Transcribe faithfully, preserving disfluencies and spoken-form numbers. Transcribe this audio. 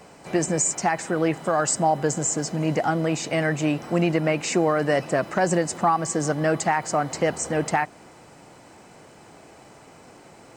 Business tax relief for our small businesses. We need to unleash energy. We need to make sure that uh, President's promises of no tax on tips, no tax